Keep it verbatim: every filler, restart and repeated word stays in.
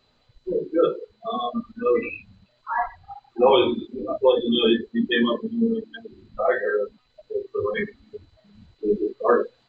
Good. Um, you know, it always, I feel like, you know, he came up with, you know, kind of tiger, for like, the start.